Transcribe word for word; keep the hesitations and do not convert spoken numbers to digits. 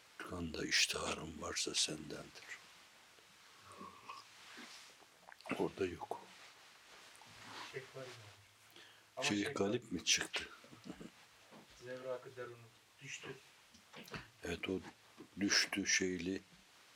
Şu anda iştiharım varsa sendendir. Orada yok. Şeyh Galip mi çıktı? Zevrak-ı Derun'u düştü. Evet, o düştü şeyli.